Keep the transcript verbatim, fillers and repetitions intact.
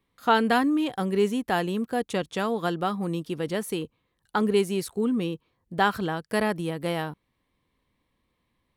خاندان میں انگریزی تعلیم کا چرچا و غلبہ ہونے کی وجہ سے انگریزی اسکول میں داخلہ کرا دیا گیا ۔